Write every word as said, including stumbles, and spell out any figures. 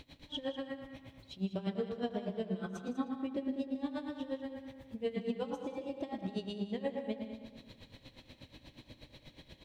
Suivant une autre règle, l'incident plus de ménage, le divorce est établi, ne le met